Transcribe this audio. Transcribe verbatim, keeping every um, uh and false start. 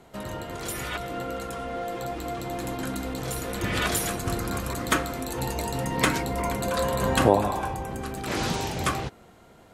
와.